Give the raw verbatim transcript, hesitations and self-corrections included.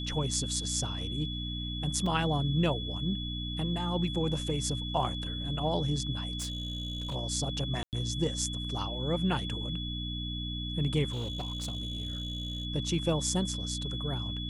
choice of society, and smile on no one, and now before the face of Arthur and all his knights, to call such a man as this the flower of knighthood?" And he gave her a box on the ear, that she fell senseless to the ground,